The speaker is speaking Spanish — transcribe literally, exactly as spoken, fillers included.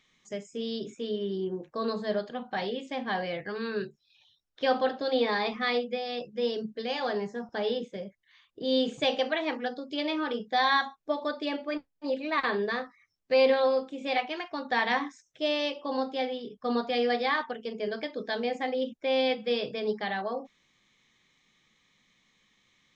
sé si, si conocer otros países, a ver mm, qué oportunidades hay de, de empleo en esos países. Y sé que, por ejemplo, tú tienes ahorita poco tiempo en Irlanda, pero quisiera que me contaras que, cómo te ha, di- cómo te ha ido allá, porque entiendo que tú también saliste de, de Nicaragua.